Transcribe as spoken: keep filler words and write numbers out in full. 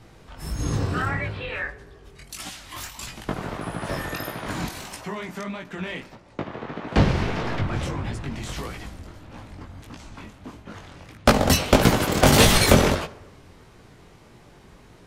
Target here. Throwing thermite grenade. My drone has been destroyed.